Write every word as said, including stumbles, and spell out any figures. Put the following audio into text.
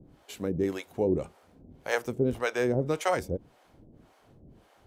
my daily quota. I have to finish my day. I have no choice.